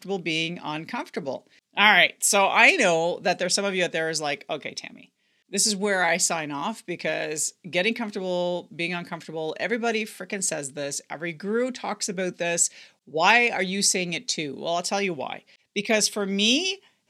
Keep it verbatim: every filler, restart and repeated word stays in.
being uncomfortable. All right. So I know that there's some of you out there is like, okay, Tammy, this is where I sign off because getting comfortable, being uncomfortable, everybody freaking says this. Every guru talks about this. Why are you saying it too? Well, I'll tell you why. Because for me,